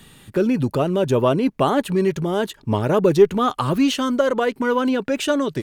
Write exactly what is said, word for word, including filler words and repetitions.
સાયકલની દુકાનમાં જવાની પાંચ મિનિટમાં જ મારા બજેટમાં આવી શાનદાર બાઈક મળવાની અપેક્ષા નહોતી.